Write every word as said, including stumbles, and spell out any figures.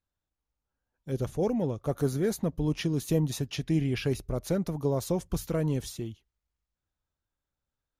Эта формула, как известно, получила семьдесят четыре и шесть десятых процента голосов по стране всей.